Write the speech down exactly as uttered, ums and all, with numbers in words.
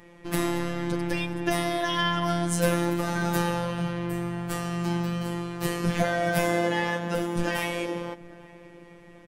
To think that I was above the hurt and the pain.